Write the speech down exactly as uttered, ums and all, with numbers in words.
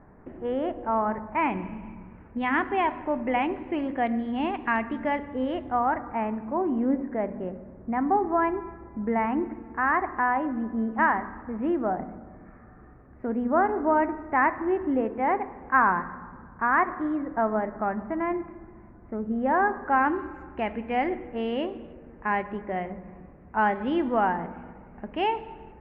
ए और एन। यहाँ पे आपको ब्लैंक फिल करनी है आर्टिकल ए और एन को यूज़ करके। Number one, blank are I V E R, river. So river word start with letter are. R is our consonant. So here comes capital A article, a river. Okay.